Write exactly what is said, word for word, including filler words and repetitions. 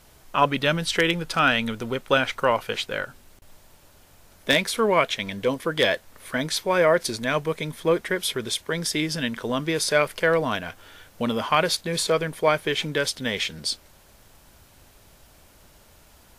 I'll be demonstrating the tying of the whiplash crawfish there. Thanks for watching, and don't forget, Frank's Fly Arts is now booking float trips for the spring season in Columbia, South Carolina, one of the hottest new southern fly fishing destinations.